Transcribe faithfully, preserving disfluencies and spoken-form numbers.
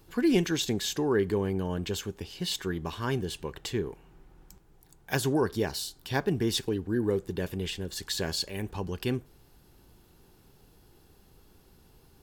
Pretty interesting story going on just with the history behind this book, too. As a work, yes, Capon basically rewrote the definition of success and public impact.